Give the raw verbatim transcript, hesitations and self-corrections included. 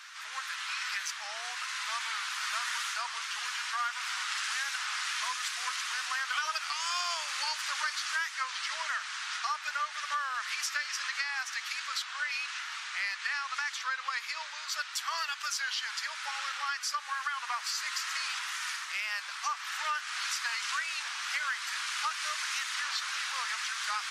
Fourth, and he is on the move. The Douglas, Dublin, Georgia driver for the Win Motorsports Winland Development. Oh, off the racetrack goes Joyner. Up and over the berm. He stays in the gas to keep us green. And down the back straightaway, he'll lose a ton of positions. He'll fall in line somewhere around about sixteenth. And up front, we stay green. Harrington, Putnam, and Pearson Lee Williams, your top